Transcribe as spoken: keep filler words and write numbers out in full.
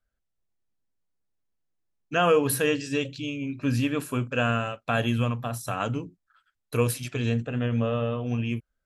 Não, eu só ia dizer que, inclusive, eu fui para Paris o ano passado, trouxe de presente para minha irmã um livro